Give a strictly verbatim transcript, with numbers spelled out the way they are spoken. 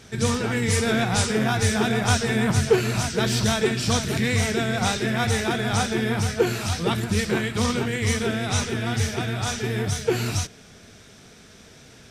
دل میره علی علی علی علی لشکری شد خیره علی علی علی علی وقتی میدون میره علی علی علی علی